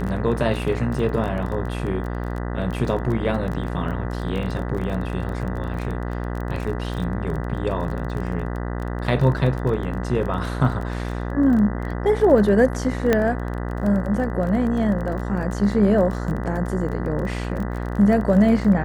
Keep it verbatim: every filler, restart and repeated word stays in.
能够在学生阶段，然后去嗯去到不一样的地方，然后体验一下不一样的学校生活，还是还是挺有必要的，就是开拓开拓眼界吧。嗯，但是我觉得其实嗯在国内念的话，其实也有很大自己的优势。你在国内是拿